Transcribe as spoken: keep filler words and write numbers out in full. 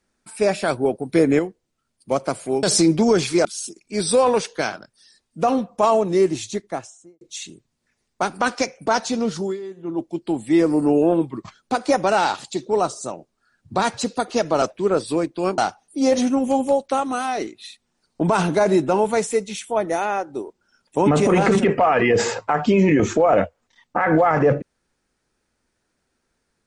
fecha a rua com o pneu, Botafogo, assim, duas vias, isola os caras, dá um pau neles de cacete, bate, bate no joelho, no cotovelo, no ombro, para quebrar a articulação. Bate para quebrar, atura as oito anos, e eles não vão voltar mais. O Margaridão vai ser desfolhado. Vão Mas por incrível que pareça, aqui em Juiz de Fora, a guarda é